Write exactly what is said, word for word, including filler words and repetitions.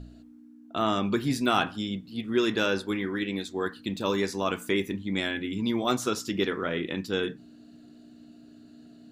Um, but he's not. He he really does, when you're reading his work, you can tell he has a lot of faith in humanity, and he wants us to get it right and to